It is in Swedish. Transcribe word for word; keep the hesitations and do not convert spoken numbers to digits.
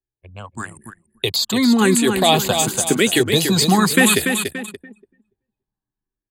It streamlines your processes to make your business more efficient.